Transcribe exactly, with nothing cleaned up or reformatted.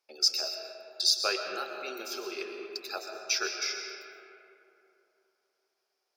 as Catholic, despite not being affiliated with the Catholic Church.